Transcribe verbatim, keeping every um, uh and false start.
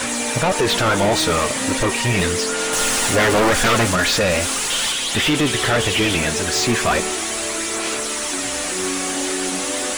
About this time also, the Phocians, while they were founding Marseille, defeated the Carthaginians in a sea fight.